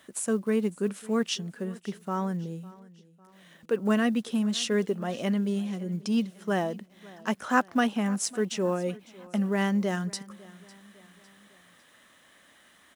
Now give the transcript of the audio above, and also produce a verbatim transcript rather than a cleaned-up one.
that so great a good fortune could have befallen me. But when I became assured that my enemy had indeed fled, I clapped my hands for joy and ran down to